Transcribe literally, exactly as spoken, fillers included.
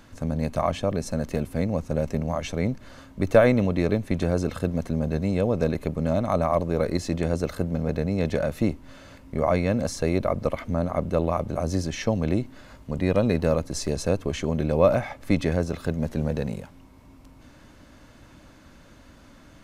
ثمانية عشر لسنة ألفين وثلاثة وعشرين بتعيين مدير في جهاز الخدمة المدنية، وذلك بناء على عرض رئيس جهاز الخدمة المدنية جاء فيه يعين السيد عبد الرحمن عبد الله عبد العزيز الشوملي مديرا لإدارة السياسات وشؤون اللوائح في جهاز الخدمة المدنية.